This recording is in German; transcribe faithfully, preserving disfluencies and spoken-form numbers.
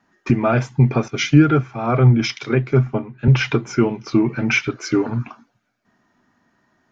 Die meisten Passagiere fahren die Strecke von Endstation zu Endstation.